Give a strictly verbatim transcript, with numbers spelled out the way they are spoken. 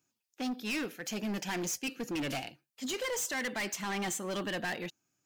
Thank you for taking the time to speak with me today. Could you get us started by telling us a little bit about yourself?